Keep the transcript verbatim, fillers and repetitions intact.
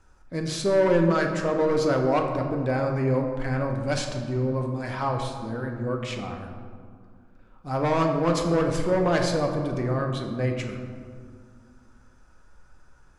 And so in my trouble, as I walked up and down the oak-paneled vestibule of my house there in Yorkshire, I longed once more to throw myself into the arms of nature.